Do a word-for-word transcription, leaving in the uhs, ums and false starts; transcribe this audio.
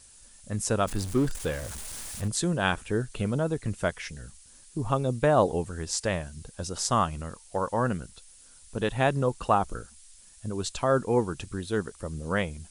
and set up his booth there, and soon after came another confectioner, who hung a bell over his stand as a sign or, or ornament, but it had no clapper, and it was tarred over to preserve it from the rain.